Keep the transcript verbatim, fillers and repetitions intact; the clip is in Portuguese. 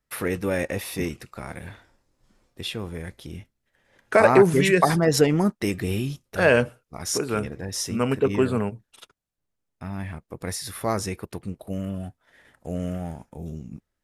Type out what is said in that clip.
Fredo é, é feito, cara. Deixa eu ver aqui. Cara, Ah, eu vi queijo esse. parmesão e manteiga. Eita, É, pois é. lasqueira, deve ser Não é muita coisa, incrível. não. Ai, rapaz, eu preciso fazer, que eu tô com, com um, um